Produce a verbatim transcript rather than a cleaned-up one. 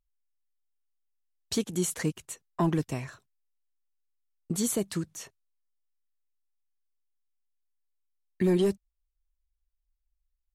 Peak District, Angleterre. dix-sept août. Le lieutenant